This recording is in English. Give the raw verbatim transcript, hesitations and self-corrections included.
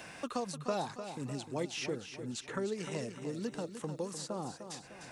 Dolokov's back and his white shirt and his curly head were lit up from both sides.